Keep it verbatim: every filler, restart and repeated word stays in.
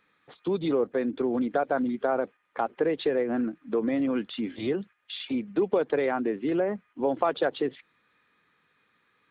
studiilor pentru unitatea militară ca trecere în domeniul civil și după trei ani de zile vom face acest